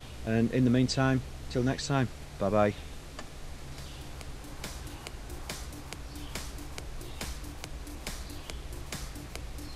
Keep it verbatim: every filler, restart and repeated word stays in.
And in the meantime, till next time, bye bye.